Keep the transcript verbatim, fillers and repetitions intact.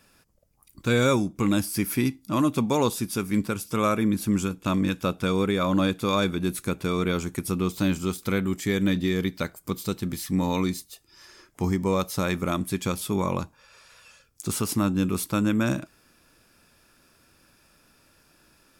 To je úplné sci-fi. Ono to bolo síce v Interstellári, myslím, že tam je tá teória, ono je to aj vedecká teória, že keď sa dostaneš do stredu čiernej diery, tak v podstate by si mohol ísť pohybovať sa aj v rámci času, ale to sa snad nedostaneme.